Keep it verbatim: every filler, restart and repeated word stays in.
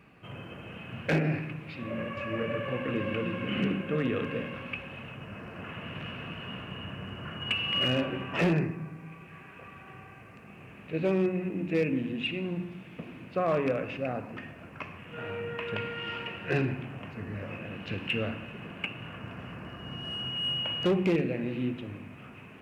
其其外的高格林格里面都有的。嗯，这种在理性照耀下的啊，这这个哲学，都给人一种